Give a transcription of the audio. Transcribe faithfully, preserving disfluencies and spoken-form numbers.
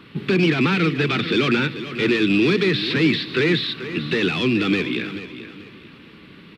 de Miramar de Barcelona en el nueve seis tres de la onda media.